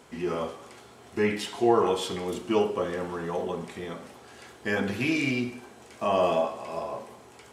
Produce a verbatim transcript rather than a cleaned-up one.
uh, Bates Corliss, and it was built by Emery Olenkamp. And he uh, uh,